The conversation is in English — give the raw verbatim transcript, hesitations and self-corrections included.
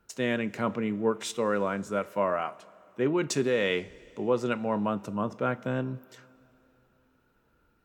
Stan and company worked storylines that far out. They would today, but wasn't it more month to month back then?